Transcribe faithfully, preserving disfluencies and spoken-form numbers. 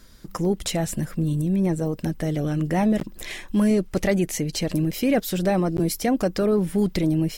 Клуб частных мнений. Меня зовут Наталья Лангамер. Мы по традиции в вечернем эфире обсуждаем одну из тем, которую в утреннем эфире